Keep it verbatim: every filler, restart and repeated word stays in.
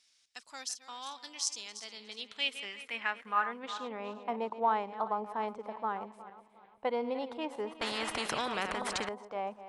Of course, all understand that in many places they have modern machinery and make wine along scientific lines, but in many cases they use these old methods to this day.